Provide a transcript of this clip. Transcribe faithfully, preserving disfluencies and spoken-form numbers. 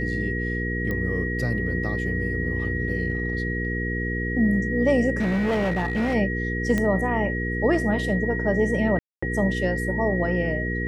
以及有没有在你们大学里面有没有很累啊什么的？嗯，累是肯定累的吧，因为其实我在我为什么会选这个科技，是因为我在中学的时候我也